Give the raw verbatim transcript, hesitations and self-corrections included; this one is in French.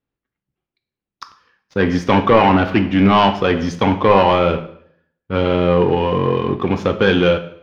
Ça existe encore en Afrique du Nord, ça existe encore, euh, euh, euh, comment ça s'appelle